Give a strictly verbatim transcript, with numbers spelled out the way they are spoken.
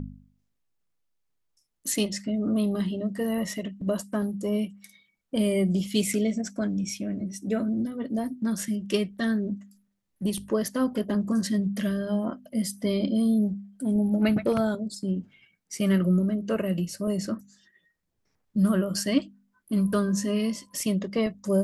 Sí, es que me imagino que debe ser bastante eh, difícil esas condiciones. Yo, la verdad, no sé qué tan dispuesta o qué tan concentrada esté en, en un momento dado, si, si en algún momento realizo eso, no lo sé. Entonces, siento que puedo